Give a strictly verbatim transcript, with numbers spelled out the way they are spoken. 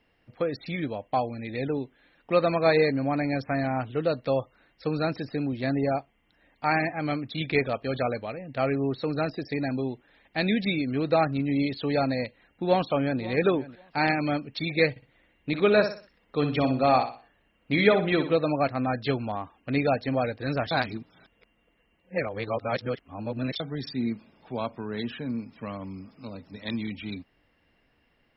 အဖွဲ့အစည်းတွေပါပါဝင်နေတယ်လို့ကုလသမဂ္ဂရဲ့မြန်မာနိုင်ငံဆိုင်ရာလွတ်လပ်သောစုံစမ်းစစ်ဆေးမှုယန္တရား I I M M အကြီးအကဲကပြောကြားလိုက်ပါတယ်။ဒါတွေကိုစုံစမ်းစစ်ဆေးနိုင်ဖို့ N U G အမျိုးသားညီညွတ်ရေးအစိုးရနဲ့ပူးပေါင်းဆောင်ရွက်နေတယ်လို့ I I M M အကြီးအကဲ Nicholas Koumjian ကနယူးယောက်မြို့ကုလသမဂ္ဂဌာနချုပ်မှာမနေ့ကကျင်းပတဲ့သတင်းစာရှင်းလင်းပွဲမှာပြောကြားလိုက်ပါတယ်။ Cooperation from like the N U G